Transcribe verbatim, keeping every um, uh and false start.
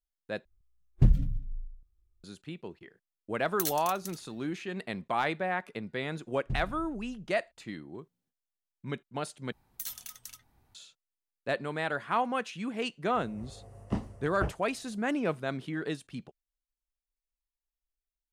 that is people here. Whatever laws and solution and buyback and bans, whatever we get to, m- must m- that no matter how much you hate guns, there are twice as many of them here as people.